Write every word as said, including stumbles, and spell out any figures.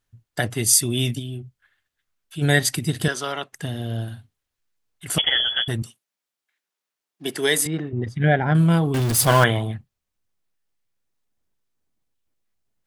بتاعت السويدي. في مدارس كتير كده ظهرت آه، الفترة اللي فاتت دي، بتوازي الثانوية العامة والصنايع يعني.